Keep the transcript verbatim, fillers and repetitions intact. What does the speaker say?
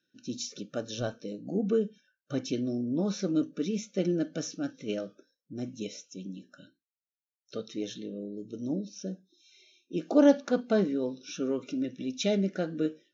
практически поджатые губы, потянул носом и пристально посмотрел на девственника. Тот вежливо улыбнулся и коротко повел широкими плечами, как бы